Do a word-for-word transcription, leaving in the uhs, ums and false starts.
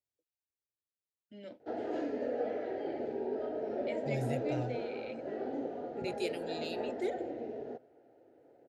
No, es de El de pa juguete. ¿Y tiene un límite?